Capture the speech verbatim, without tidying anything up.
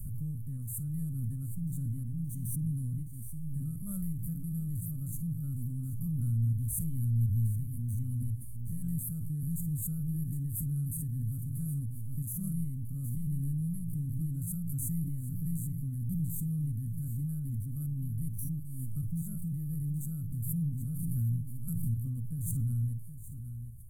Corte australiana dell'accusa di abusi su minori, per la quale il cardinale stava scontando una condanna di sei anni di reclusione. Pell è stato il responsabile delle finanze del Vaticano e il suo rientro avviene nel momento in cui la Santa Sede ha le prese con le dimissioni del cardinale Giovanni Becciu, accusato di aver usato fondi vaticani a titolo personale.